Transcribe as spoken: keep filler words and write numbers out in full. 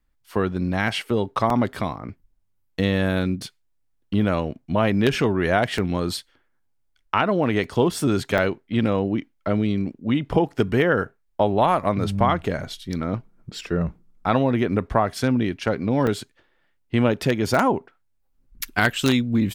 for the Nashville Comic Con. And, you know, my initial reaction was, I don't want to get close to this guy. You know, we, I mean, we poke the bear a lot on this mm-hmm. podcast, you know. It's true. I don't want to get into proximity of Chuck Norris. He might take us out. Actually, we've